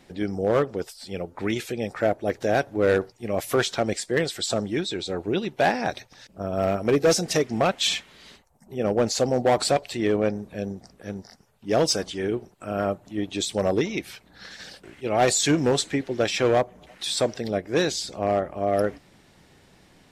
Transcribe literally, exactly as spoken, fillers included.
do more with, you know, griefing and crap like that, where, you know, a first-time experience for some users are really bad. Uh, I mean, it doesn't take much, you know, when someone walks up to you and, and, and yells at you, uh, you just want to leave. You know, I assume most people that show up to something like this are, are